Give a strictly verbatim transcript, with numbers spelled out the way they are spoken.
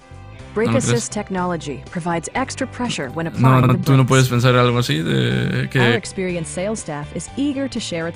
Brake Assist technology provides extra pressure when applying the brakes. No, tú no puedes pensar algo así de que... Our experienced sales staff is eager to share its